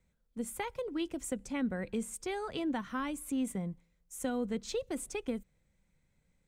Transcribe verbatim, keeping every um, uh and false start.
The second week of September is still in the high season, so the cheapest tickets